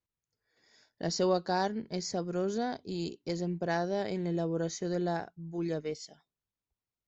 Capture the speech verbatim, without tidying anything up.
La seva carn és saborosa i és emprada en l'elaboració de la bouillabaisse.